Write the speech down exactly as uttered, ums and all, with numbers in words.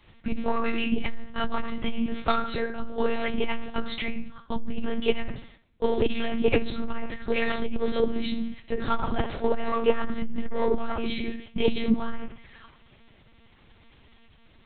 Before we begin, I want to thank the sponsor of Oil and Gas Upstream, Omega Gas. Omega Gas provides clear and legal solutions to complex oil, gas, and mineral law issues nationwide.